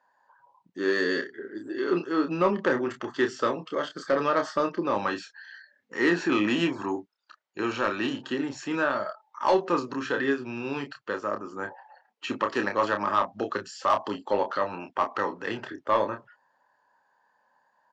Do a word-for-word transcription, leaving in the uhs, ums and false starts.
Eh, eu eu não me pergunte por que são, que eu acho que esse cara não era santo não, mas esse livro eu já li que ele ensina altas bruxarias muito pesadas, né? Tipo aquele negócio de amarrar a boca de sapo e colocar um papel dentro e tal, né?